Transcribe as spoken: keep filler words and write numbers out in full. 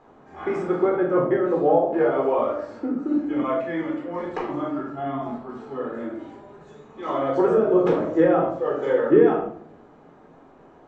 piece of equipment over here in the wall? Yeah, it was. You know, I came at twenty-two hundred pounds per square inch. You know, and I what started, does that look like? Yeah. Start there. Yeah.